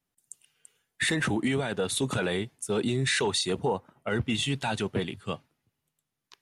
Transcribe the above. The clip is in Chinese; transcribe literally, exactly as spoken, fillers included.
身处狱外的苏克雷则因受胁迫而必须搭救贝里克。